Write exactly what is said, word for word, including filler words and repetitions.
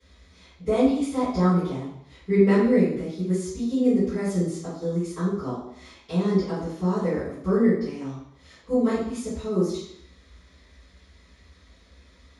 Then he sat down again, remembering that he was speaking in the presence of Lily's uncle and of the father of Bernard Dale, who might be supposed